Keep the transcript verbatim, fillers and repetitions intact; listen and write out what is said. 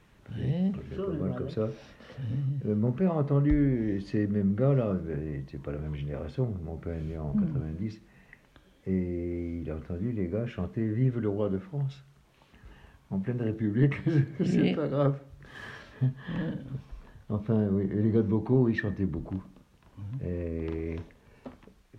Ouais. Ça pas mal comme ça. Euh, mon père a entendu ces mêmes gars-là, c'était pas la même génération, mon père est né en mmh. quatre-vingt-dix, et il a entendu les gars chanter « Vive le roi de France » en pleine République, c'est oui. pas grave. Enfin, oui, les gars de Bocaux, ils chantaient beaucoup. Mmh. Et